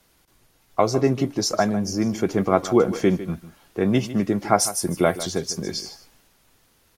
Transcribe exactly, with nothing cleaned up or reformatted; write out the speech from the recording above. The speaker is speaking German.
Außerdem gibt es einen Sinn für Temperaturempfinden, der nicht mit dem Tastsinn gleichzusetzen ist.